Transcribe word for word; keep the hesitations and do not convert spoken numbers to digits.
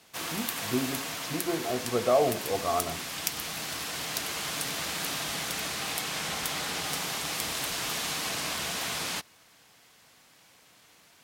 bildet Zwiebeln als Verdauungsorgane.